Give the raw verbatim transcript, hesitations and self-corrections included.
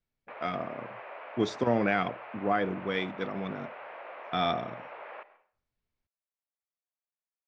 uh, was thrown out right away that I want to uh,